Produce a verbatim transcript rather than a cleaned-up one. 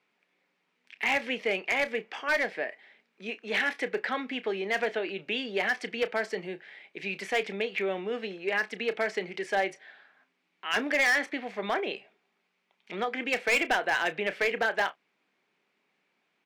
Everything, every part of it. You you have to become people you never thought you'd be. You have to be a person who, if you decide to make your own movie, you have to be a person who decides, I'm going to ask people for money. I'm not going to be afraid about that. I've been afraid about that